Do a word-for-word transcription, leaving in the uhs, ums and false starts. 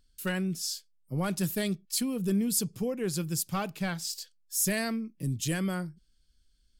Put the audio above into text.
Friends, I want to thank two of the new supporters of this podcast, Sam and Gemma.